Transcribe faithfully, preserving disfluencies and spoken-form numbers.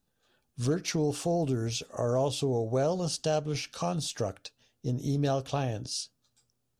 Virtual folders are also a well-established construct in email clients.